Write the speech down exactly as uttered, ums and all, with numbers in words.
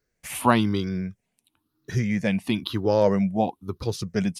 framing who you then think you are and what the possibilities